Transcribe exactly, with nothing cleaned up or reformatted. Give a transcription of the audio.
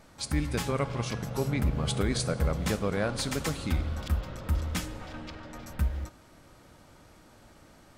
Στείλτε τώρα προσωπικό μήνυμα στο Instagram για δωρεάν συμμετοχή.